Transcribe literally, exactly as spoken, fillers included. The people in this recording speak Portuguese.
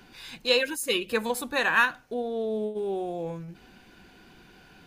E aí eu já sei que eu vou superar o...